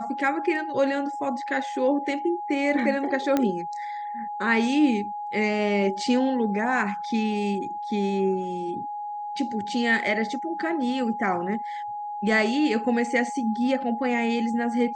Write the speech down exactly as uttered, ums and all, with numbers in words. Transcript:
ficava querendo, olhando foto de cachorro o tempo inteiro, querendo um cachorrinho. Aí é, tinha um lugar que, que, tipo, tinha, era tipo um canil e tal, né? E aí eu comecei a seguir, acompanhar eles nas redes